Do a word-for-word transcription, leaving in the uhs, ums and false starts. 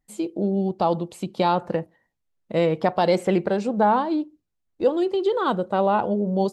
o tal do psiquiatra é, que aparece ali para ajudar e eu não entendi nada, tá lá o moço